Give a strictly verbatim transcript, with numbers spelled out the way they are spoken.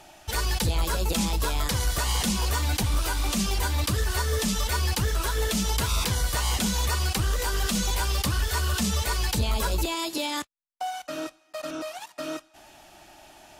Yeah, yeah, yeah, yeah. Yeah, yeah, yeah, yeah.